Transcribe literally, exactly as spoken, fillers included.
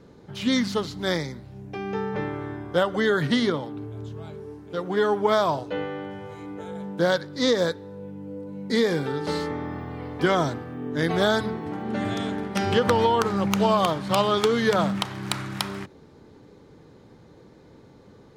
Jesus' name, that we are healed, that we are well, that it is done. Amen. Give the Lord an applause. Hallelujah.